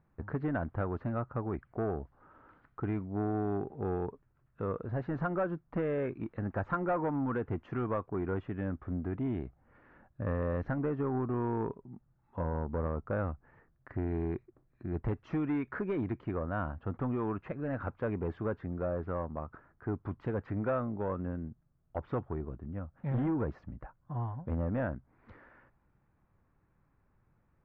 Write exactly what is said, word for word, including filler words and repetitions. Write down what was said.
크진 않다고 생각하고 있고, 그리고 어, 어, 사실 상가주택, 그러니까 상가 건물에 대출을 받고 이러시는 분들이 에, 상대적으로 어, 뭐라 할까요? 그, 그 대출이 크게 일으키거나 전통적으로 최근에 갑자기 매수가 증가해서 막 그 부채가 증가한 거는 없어 보이거든요. 예. 이유가 있습니다. 어. 왜냐하면